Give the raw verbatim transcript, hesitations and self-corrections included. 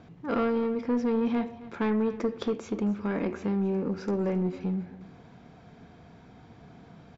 Oh yeah, because when you have primary two kids sitting for exam, you also learn with him.